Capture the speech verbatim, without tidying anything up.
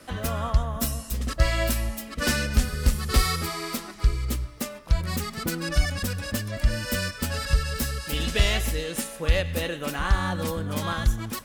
Mil veces fue perdonado, no más